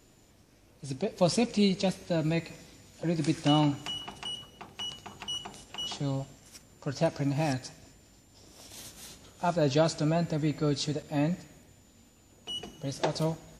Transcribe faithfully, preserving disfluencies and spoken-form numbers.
For safety, just uh, make a little bit down to protect print head. After adjustment, then we go to the end. Press auto.